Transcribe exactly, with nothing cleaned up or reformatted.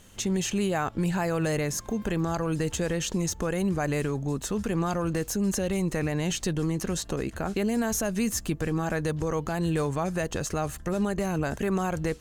Cimișlia, Mihai Olerescu, primarul de Cerești Nisporeni, Valeriu Guțu, primarul de Țânțăreni Telenești, Dumitru Stoica, Elena Savitski, primară de Borogani Leova, Vyacheslav Plămădeală, primar de